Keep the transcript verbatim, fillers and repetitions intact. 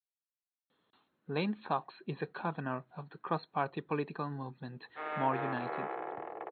Lane Fox is a convener of the cross-party political movement More United.